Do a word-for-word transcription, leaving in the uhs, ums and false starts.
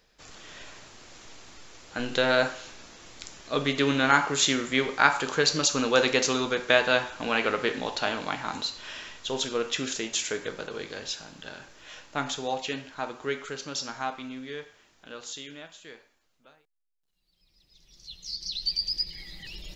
And uh, I'll be doing an accuracy review after Christmas when the weather gets a little bit better and when I got a bit more time on my hands. It's also got a two-stage trigger, by the way, guys. And uh, thanks for watching. Have a great Christmas and a happy New Year, and I'll see you next year.